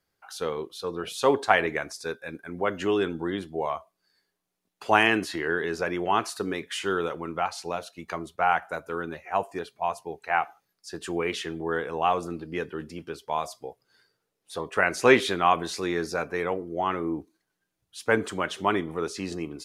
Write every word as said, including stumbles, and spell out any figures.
So so they're so tight against it. And, and what Julien Brisebois plans here is that he wants to make sure that when Vasilevsky comes back, that they're in the healthiest possible cap situation where it allows them to be at their deepest possible. So translation, obviously, is that they don't want to spend too much money before the season even